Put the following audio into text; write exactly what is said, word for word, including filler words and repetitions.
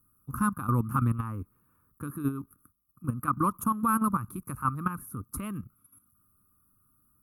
ข้ามกับอารมณ์ทำยังไงก็คือเหมือนกับลดช่องว่างระหว่างคิดกับทำให้มากที่สุดเช่น